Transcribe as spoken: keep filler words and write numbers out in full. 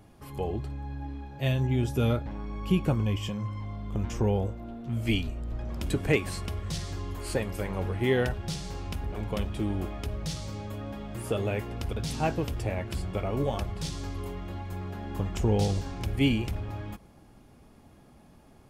fold and use the key combination Control V to paste. Same thing over here. I'm going to select the type of text that I want. Control V